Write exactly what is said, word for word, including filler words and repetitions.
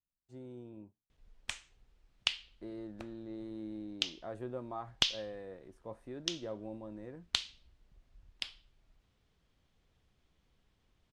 ele ajuda Mark é, Scofield de alguma maneira.